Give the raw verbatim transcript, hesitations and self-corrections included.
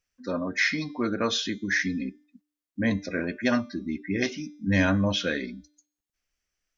presentano cinque grossi cuscinetti, mentre le piante dei piedi ne hanno sei.